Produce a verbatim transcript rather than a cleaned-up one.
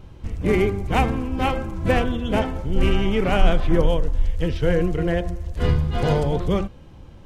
I gamla Bella Mira fjord, en skön brunett på sjön.